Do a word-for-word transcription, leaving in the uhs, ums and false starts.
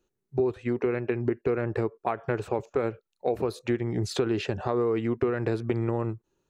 Both uTorrent and BitTorrent have partner software offers during installation. However, uTorrent has been known